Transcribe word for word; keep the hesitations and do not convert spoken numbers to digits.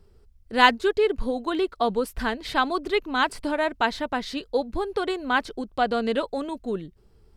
রাজ্যটির ভৌগোলিক অবস্থান সামুদ্রিক মাছ ধরার পাশাপাশি অভ্যন্তরীণ মাছ উৎপাদনেরও অনুকূল।